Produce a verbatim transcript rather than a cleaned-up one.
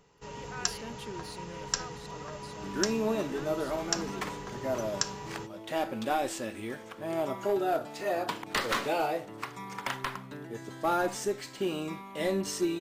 Green Wind, another home energy. I got a, a tap and die set here. And I pulled out a tap for a die. It's a five sixteen N C